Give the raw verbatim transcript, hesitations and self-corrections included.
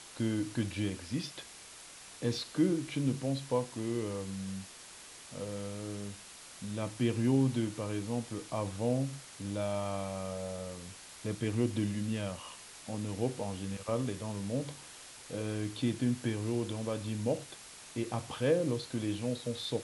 que, que Dieu existe, est-ce que tu ne penses pas que euh, euh, la période, par exemple, avant la, la période de lumière en Europe en général et dans le monde, euh, qui était une période, on va dire, morte, et après, lorsque les gens sont sortis,